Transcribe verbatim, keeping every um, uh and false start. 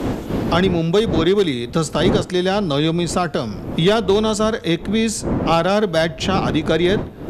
आणि मुंबई बोरिवली इथं स्थायिक असलेल्या नयोमी साटम या दोन हजार एकवीस आर आर बॅचच्या अधिकारी आहेत।